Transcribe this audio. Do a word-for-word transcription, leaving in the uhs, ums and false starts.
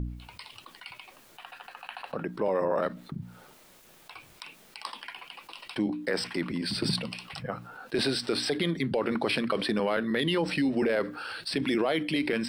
or deploy our app to S A B system. Yeah, this is the second important question comes in, and many of you would have simply right click and